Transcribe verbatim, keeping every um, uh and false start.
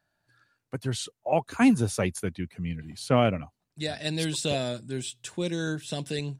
but there's all kinds of sites that do communities. So I don't know. Yeah. And there's, uh, there's Twitter something